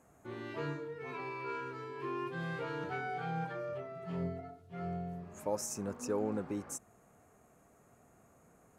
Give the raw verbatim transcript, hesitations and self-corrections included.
Faszination ein bisschen.